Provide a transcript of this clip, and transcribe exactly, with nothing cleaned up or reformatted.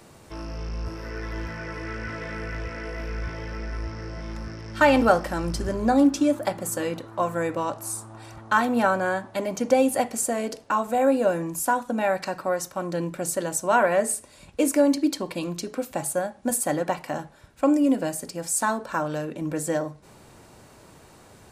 Hi and welcome to the ninetieth episode of Robots. I'm Jana, and in today's episode, our very own South America correspondent Priscilla Soares is going to be talking to Professor Marcelo Becker from the University of Sao Paulo in Brazil.